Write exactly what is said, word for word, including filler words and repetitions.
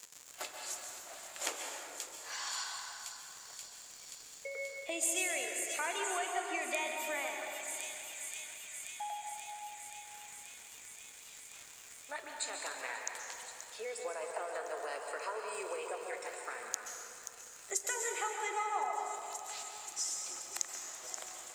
Hey Siri, how do you wake up your dead friend? Let me check on that. Here's what I found on the web for how do you wake up your dead friend. This doesn't help at all.